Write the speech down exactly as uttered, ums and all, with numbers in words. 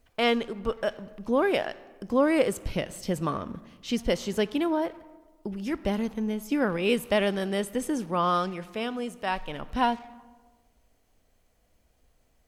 And uh, Gloria, Gloria is pissed, his mom. She's pissed. She's like, you know what? You're better than this. You were raised better than this. This is wrong. Your family's back in El Paso.